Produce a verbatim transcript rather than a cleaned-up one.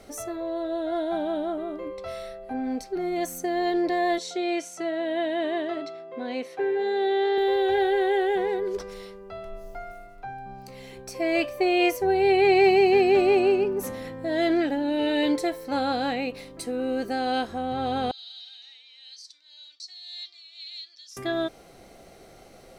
sound, and listened as she said, "My friend, take these wings and learn to fly to the highest mountain in the sky."